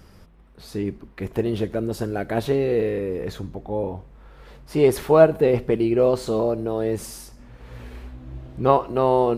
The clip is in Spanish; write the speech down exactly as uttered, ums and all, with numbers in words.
Sí, que estén inyectándose en la calle es un poco... Sí, es fuerte, es peligroso, no es... No, no,